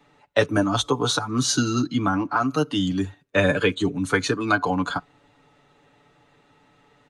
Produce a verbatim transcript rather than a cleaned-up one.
at man også står på samme side i mange andre dele af regionen, for eksempel Nagorno-Karabakh.